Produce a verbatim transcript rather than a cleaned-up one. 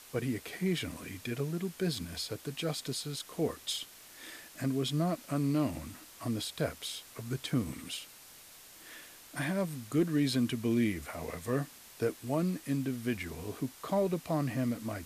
but he occasionally did a little business at the justices' courts, and was not unknown on the steps of the tombs. I have good reason to believe, however, that one individual who called upon him at my